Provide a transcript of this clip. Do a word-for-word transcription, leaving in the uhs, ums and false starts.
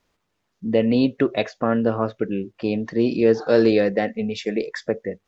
The need to expand the hospital came three years earlier than initially expected.